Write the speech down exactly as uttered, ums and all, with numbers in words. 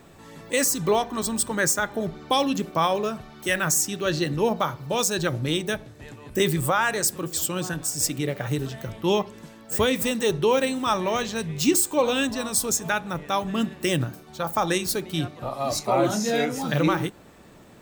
Esse bloco nós vamos começar com o Paulo de Paula, que é nascido Agenor Barbosa de Almeida, teve várias profissões antes de seguir a carreira de cantor, foi vendedor em uma loja Discolândia na sua cidade natal, Mantena. Já falei isso aqui. Ah, Discolândia era uma, era uma rede.